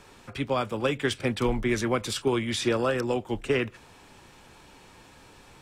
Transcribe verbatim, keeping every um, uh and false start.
People have the Lakers pinned to him because he went to school at U C L A, a local kid.